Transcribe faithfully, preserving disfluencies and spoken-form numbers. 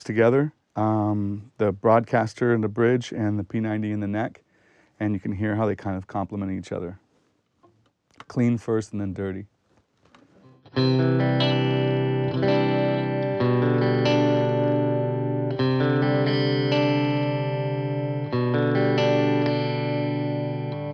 together, um, the broadcaster in the bridge and the P ninety in the neck, and you can hear how they kind of complement each other. Clean first and then dirty.